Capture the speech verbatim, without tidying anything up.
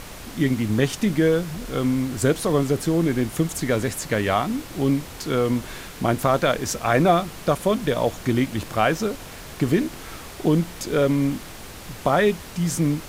irgendwie mächtige ähm, Selbstorganisation in den fünfziger, sechziger Jahren. Und ähm, mein Vater ist einer davon, der auch gelegentlich Preise gewinnt. Und ähm, bei diesen